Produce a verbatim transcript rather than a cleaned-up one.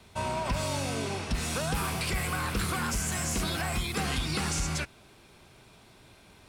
I came across this lady yesterday.